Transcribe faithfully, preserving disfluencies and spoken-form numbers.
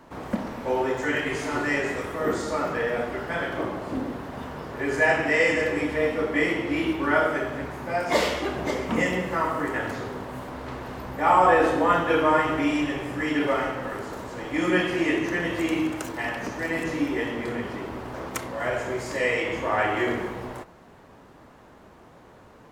Holy Trinity Sunday is the first Sunday after Pentecost. It is that day that we take a big, deep breath and confess the incomprehensible. God is one divine being in three divine persons, a unity in Trinity and Trinity in unity, or as we say, triune.